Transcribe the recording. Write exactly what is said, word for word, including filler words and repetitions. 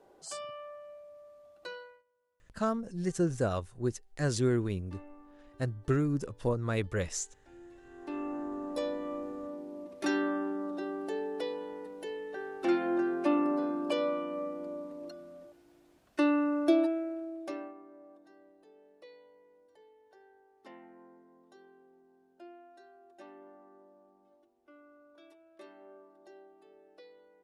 Come, little dove with azure wing, and brood upon my breast.